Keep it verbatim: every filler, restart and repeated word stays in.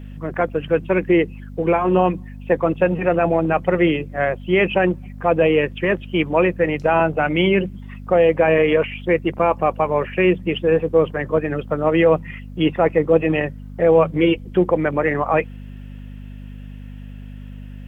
u Katoličkoj crkvi uglavnom se koncentriramo na prvi siječanj kada je svjetski molitveni dan za mir kojega je još sveti papa Pavao šesti šezdeset osme godine ustanovio i svake godine evo mi tu komemoriramo.